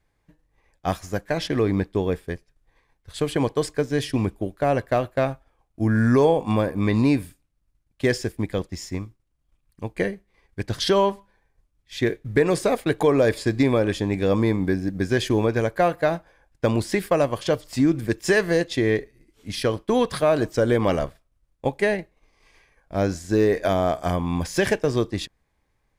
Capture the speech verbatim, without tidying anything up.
ההחזקה שלו היא מטורפת. תחשוב שמטוס כזה שהוא מקורקע על הקרקע, הוא לא מניב כסף מכרטיסים, אוקיי? ותחשוב שבנוסף לכל ההפסדים האלה שנגרמים בזה, בזה שהוא עומד על הקרקע, אתה מוסיף עליו עכשיו ציוד וצוות שישרתו אותך לצלם עליו, אוקיי? אז uh, המסכת הזאת